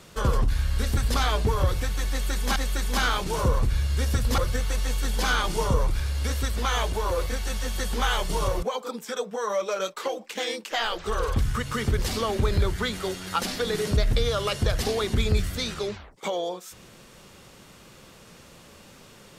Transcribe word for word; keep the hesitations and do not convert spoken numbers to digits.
This is my world. This is this is my this is my world. This is my this is this is my world. This is my world. This is this is my world. Welcome to the world of the cocaine cowgirl. Cre creeping slow in the regal. I feel it in the air like that boy Beanie Siegel. Pause.